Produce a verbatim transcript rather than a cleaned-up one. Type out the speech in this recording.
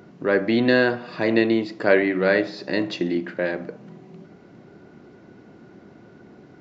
Ribena, Hainanese Curry Rice and Chilli Crab